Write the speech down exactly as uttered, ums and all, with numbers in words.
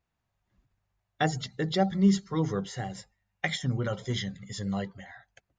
As a Japanese proverb says, action without vision is a nightmare.